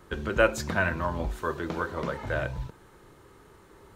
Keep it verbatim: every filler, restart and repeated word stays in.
But that's kind of normal for a big workout like that.